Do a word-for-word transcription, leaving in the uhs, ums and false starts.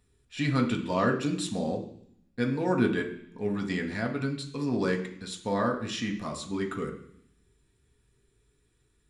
She hunted large and small, and lorded it over the inhabitants of the lake as far as she possibly could.